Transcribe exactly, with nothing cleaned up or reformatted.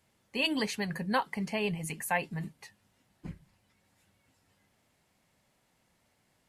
The Englishman could not contain his excitement.